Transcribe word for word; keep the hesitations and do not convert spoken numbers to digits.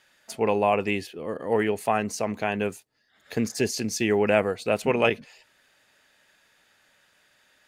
That's what a lot of these, or, or you'll find some kind of consistency or whatever. So that's what like